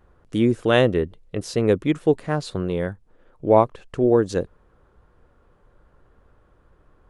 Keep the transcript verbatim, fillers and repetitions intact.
The youth landed, and seeing a beautiful castle near, walked towards it.